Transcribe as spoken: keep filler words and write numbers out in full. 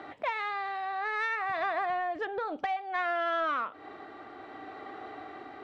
แกฉันตื่นเต้นน่ะ